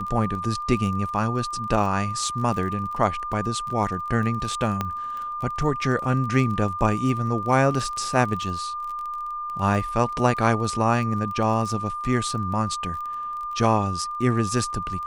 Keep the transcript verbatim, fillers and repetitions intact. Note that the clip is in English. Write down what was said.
the point of this digging if I was to die, smothered and crushed by this water turning to stone, a torture undreamed of by even the wildest savages. I felt like I was lying in the jaws of a fearsome monster, jaws irresistibly